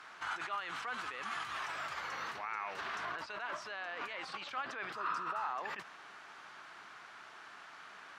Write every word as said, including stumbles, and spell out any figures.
the guy in front of him. Wow. And so that's, uh, yeah, he's trying to overtake Duval.